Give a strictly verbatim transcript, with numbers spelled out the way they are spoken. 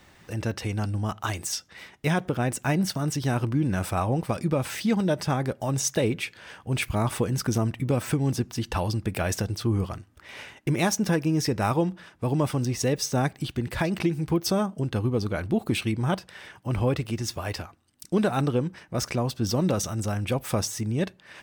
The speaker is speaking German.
Entertainer Nummer eins. Er hat bereits einundzwanzig Jahre Bühnenerfahrung, war über vierhundert Tage on stage und sprach vor insgesamt über fünfundsiebzigtausend begeisterten Zuhörern. Im ersten Teil ging es ja darum, warum er von sich selbst sagt, ich bin kein Klinkenputzer und darüber sogar ein Buch geschrieben hat, und heute geht es weiter. Unter anderem, was Klaus besonders an seinem Job fasziniert,